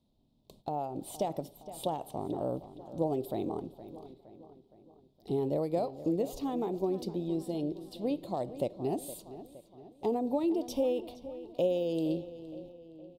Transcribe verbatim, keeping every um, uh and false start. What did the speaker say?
um, stack of slats on, or rolling frame on. And there we go. And this time I'm going to be using three card thickness, and I'm going to take a